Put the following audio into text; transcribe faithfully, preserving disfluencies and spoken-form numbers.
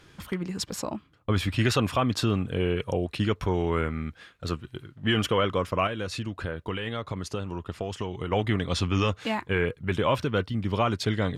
frivillighedsbaseret. Og hvis vi kigger sådan frem i tiden øh, og kigger på, øh, altså vi ønsker jo alt godt for dig, lad os sige, du kan gå længere, komme et sted hen, hvor du kan foreslå øh, lovgivning osv. Ja. Øh, vil det ofte være din liberale tilgang